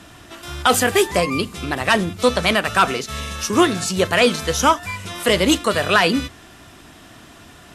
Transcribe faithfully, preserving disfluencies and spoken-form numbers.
El servei tècnic, manegant tota mena de cables, sorolls i aparells de so, Frederic Oderlein,